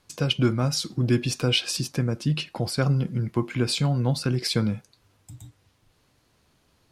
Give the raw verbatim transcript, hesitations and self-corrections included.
Le dépistage de masse ou dépistage systématique concerne une population non sélectionnée.